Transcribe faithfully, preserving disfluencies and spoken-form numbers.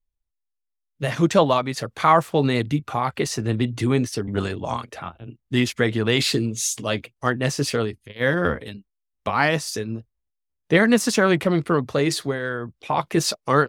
the hotel lobbies are powerful and they have deep pockets, and they've been doing this a really long time. These regulations like aren't necessarily fair and biased, and they aren't necessarily coming from a place where pockets aren't